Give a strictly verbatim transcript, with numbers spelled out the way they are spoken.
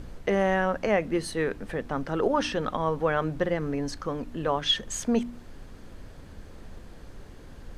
eh, ägdes ju för ett antal år sedan av våran brännvinskung Lars Smith.